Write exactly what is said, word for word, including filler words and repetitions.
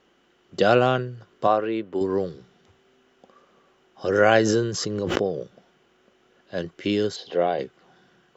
Jalan Pari Burong Horizon Singapore and Peirce Drive